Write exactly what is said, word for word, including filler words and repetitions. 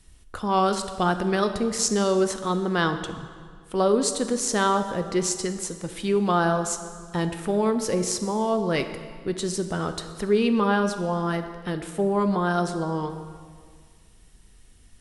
caused by the melting snows on the mountain, flows to the south a distance of a few miles and forms a small lake which is about three miles wide and four miles long.